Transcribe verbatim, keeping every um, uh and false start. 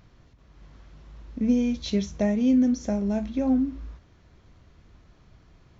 Вечер старинным соловьем.